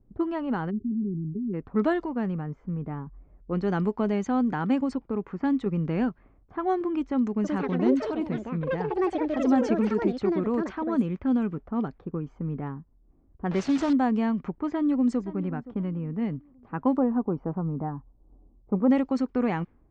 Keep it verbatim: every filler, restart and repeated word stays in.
통량이 많은 편이라는데 돌발 구간이 많습니다. 먼저 남부권에선 남해고속도로 부산 쪽인데요. 창원 분기점 부근 사고는 처리됐습니다. 하지만 지금도 뒤쪽으로 창원 일 터널부터 막히고 있습니다. 반대 순천 방향 북부산 요금소 부근이 막히는 이유는 작업을 하고 있어서입니다. 동부내륙고속도로 양